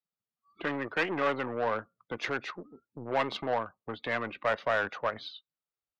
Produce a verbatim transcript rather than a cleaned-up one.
During the Great Northern War, the church once more was damaged by fire twice.